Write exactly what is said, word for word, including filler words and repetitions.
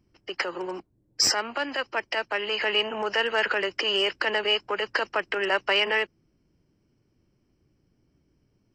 சம்பந்தப்பட்ட பள்ளிகளின் முதல்வர்களுக்கு ஏற்கனவே கொடுக்கப்பட்டுள்ள பயனளிப்பு